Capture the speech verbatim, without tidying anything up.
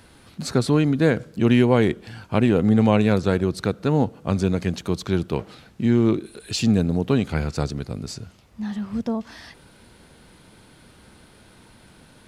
ですからそういう意味でより弱い、あるいは身の回りにある材料を使っても安全な建築を作れるという信念のもとに開発を始めたんです。なるほど。